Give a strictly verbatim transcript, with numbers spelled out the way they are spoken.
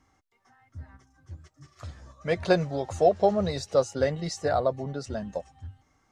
Mecklenburg-Vorpommern ist das ländlichste aller Bundesländer.